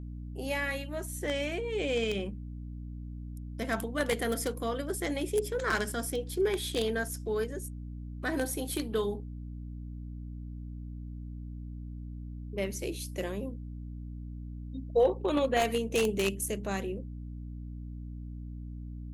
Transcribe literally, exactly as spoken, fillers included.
E aí você. Daqui a pouco o bebê tá no seu colo e você nem sentiu nada, só sente mexendo as coisas, mas não sente dor. Deve ser estranho. O corpo não deve entender que você pariu.